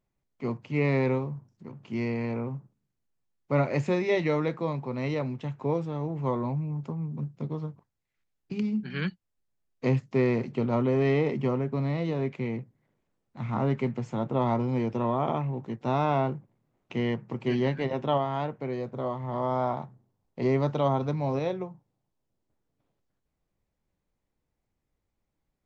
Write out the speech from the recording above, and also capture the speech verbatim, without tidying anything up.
Yo quiero, yo quiero. Bueno, ese día yo hablé con, con ella muchas cosas, uf, hablamos un montón, un montón de cosas. Y Ujú. este, yo le hablé de, yo hablé con ella de que, ajá, de que empezara a trabajar donde yo trabajo, qué tal, que, porque ella Ujú. quería trabajar, pero ella trabajaba, ella iba a trabajar de modelo,